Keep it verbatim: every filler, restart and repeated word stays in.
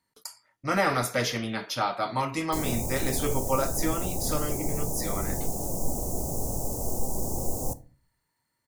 Non è una specie minacciata, ma ultimamente le sue popolazioni sono in diminuzione.